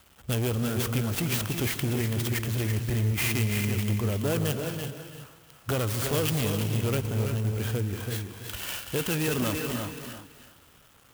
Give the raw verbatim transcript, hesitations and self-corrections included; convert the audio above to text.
Наверное, с климатической точки зрения, с точки зрения перемещения между городами, гораздо сложнее, но выбирать, наверное, не приходилось. Это верно.